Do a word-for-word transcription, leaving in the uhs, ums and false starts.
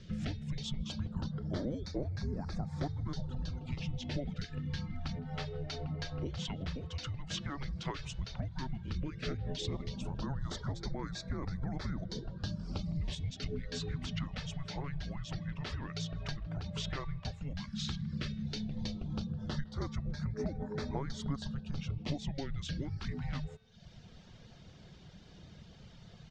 Front-facing speaker are all on board for fundamental communications quality. Also, a multitude of scanning types with programmable mic hanger settings for various customized scanning are available. Nuisance delete skips channels with high noise or interference to improve scanning performance. Detachable controller, high specification plus or minus one D B M.